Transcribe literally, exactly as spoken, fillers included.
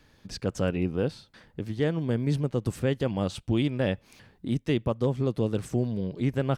τις κατσαρίδες. Βγαίνουμε εμείς με τα τουφέκια μας που είναι είτε η παντόφλα του αδερφού μου, είτε ένα